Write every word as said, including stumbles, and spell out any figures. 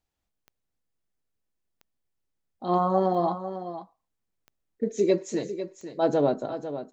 아, 그치, 그치. 그치, 그치. 맞아, 맞아. 맞아, 맞아.